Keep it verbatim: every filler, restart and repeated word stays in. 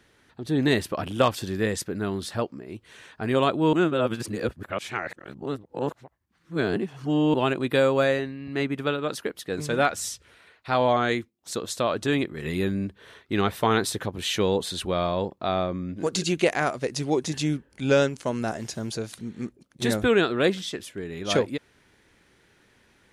I'm doing this, but I'd love to do this, but no one's helped me. And you're like, well, I was listening to why don't we go away and maybe develop that script again? Mm-hmm. So that's how I sort of started doing it, really. And, you know, I financed a couple of shorts as well. Um, what did you get out of it? Did, what did you learn from that in terms of... Just know... building up the relationships, really. Like, sure. Yeah.